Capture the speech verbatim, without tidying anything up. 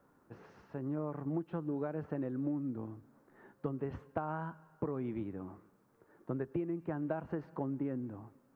Señor, muchos lugares en el mundo donde está prohibido, donde tienen que andarse escondiendo,